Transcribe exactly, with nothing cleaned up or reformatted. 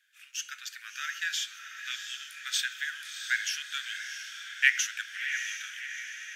τους καταστηματάρχες να μπορούν να σερβίρουν περισσότερο έξω και πολύ λιγότερο.